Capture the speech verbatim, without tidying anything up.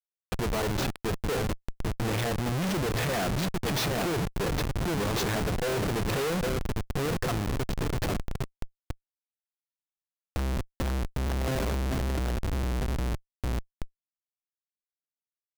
providing secure fit. And they have reusable tabs to secure fit. They also have the hole for the tail. They come